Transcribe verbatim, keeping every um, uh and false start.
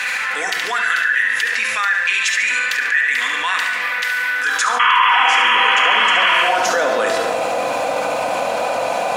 or one hundred fifty-five H P, depending on the model. The towing capacity of the twenty twenty-four Trailblazer